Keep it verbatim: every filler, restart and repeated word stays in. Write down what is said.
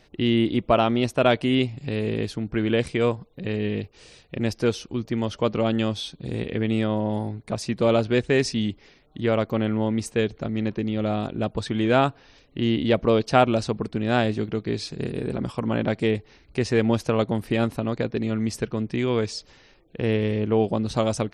Y, y para mí estar aquí eh, es un privilegio. Eh, en estos últimos cuatro años eh, he venido casi todas las veces y, y ahora con el nuevo míster también he tenido la, la posibilidad y, y aprovechar las oportunidades. Yo creo que es eh, de la mejor manera que, que se demuestra la confianza, ¿no?, que ha tenido el míster contigo. Es eh, luego cuando salgas al